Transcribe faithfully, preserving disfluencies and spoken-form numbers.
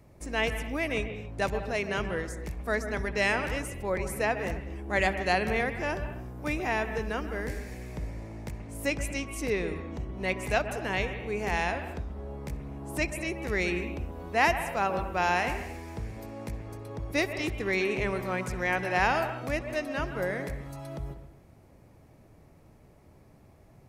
Tonight's winning double play numbers. First number down is forty-seven. Right after that, America, we have the number sixty-two. Next up tonight, we have sixty-three. That's followed by fifty-three, and we're going to round it out with the number